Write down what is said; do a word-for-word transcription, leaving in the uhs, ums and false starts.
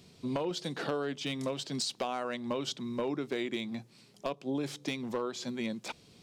most encouraging, most inspiring, most motivating, uplifting verse in the entire